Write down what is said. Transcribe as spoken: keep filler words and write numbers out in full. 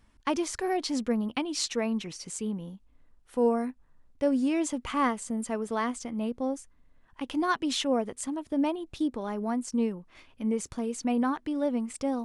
I discourage his bringing any strangers to see me, for, though years have passed since I was last at Naples, I cannot be sure that some of the many people I once knew in this place may not be living still.